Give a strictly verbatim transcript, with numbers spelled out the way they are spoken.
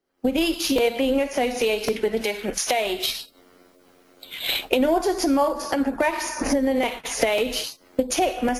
with each year being associated with a different stage. In order to molt and progress to the next stage, the tick must